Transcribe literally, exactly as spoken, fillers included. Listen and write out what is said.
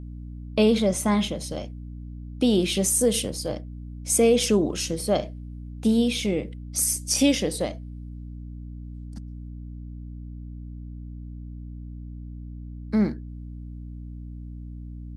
A 是三十岁 B 是四十岁 C 是五十岁 D 是七十岁。嗯